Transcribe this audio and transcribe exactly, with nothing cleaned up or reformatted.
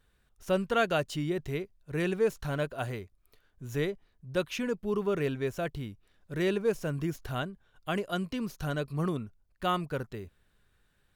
संत्रागाछी येथे रेल्वे स्थानक आहे, जे दक्षिण पूर्व रेल्वेसाठी रेल्वे संधिस्थान आणि अंतिम स्थानक म्हणून काम करते.